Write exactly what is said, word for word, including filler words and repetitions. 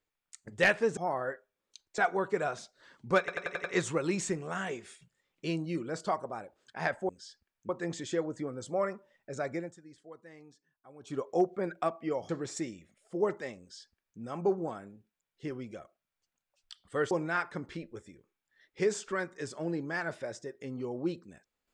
Death is hard. It's at work at us, but it's releasing life in you. Let's talk about it. I have four things, four things to share with you on this morning. As I get into these four things, I want you to open up your heart to receive. Four things. Number one, here we go. First, he will not compete with you. His strength is only manifested in your weakness.